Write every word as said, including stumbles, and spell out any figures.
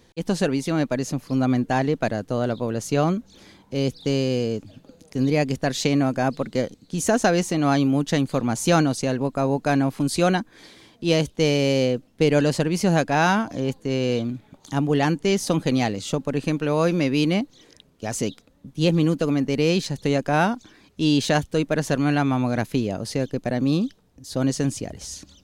Estos servicios me parecen fundamentales para toda la población. Este, tendría que estar lleno acá porque quizás a veces no hay mucha información, o sea, el boca a boca no funciona. Y este, pero los servicios de acá, este, ambulantes, son geniales. Yo, por ejemplo, hoy me vine, que hace diez minutos que me enteré y ya estoy acá y ya estoy para hacerme la mamografía. O sea que para mí son esenciales.